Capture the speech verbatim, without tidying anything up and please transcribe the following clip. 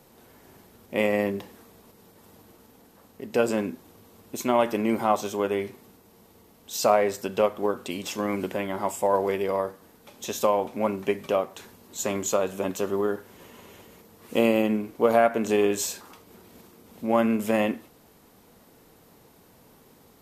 and it doesn't, it's not like the new houses where they size the ductwork to each room depending on how far away they are. It's just all one big duct, same size vents everywhere. And what happens is one vent